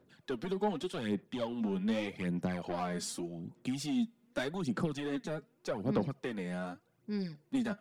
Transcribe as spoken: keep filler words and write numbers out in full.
就比如讲有足侪中文的现代化的词，其实台语是靠这个才才有法度发展的啊。嗯，你讲